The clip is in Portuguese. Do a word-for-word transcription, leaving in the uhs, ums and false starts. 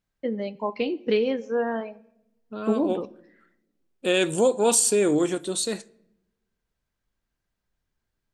né, em qualquer empresa, em Ah, tudo. o- é, vo- você hoje, eu tenho certeza.